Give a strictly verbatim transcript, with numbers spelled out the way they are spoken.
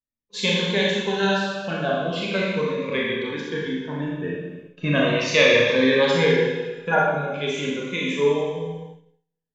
Siento que ha hecho cosas con la música y con el reggaetón específicamente que nadie se había atrevido a hacer. O sea, como que siento que hizo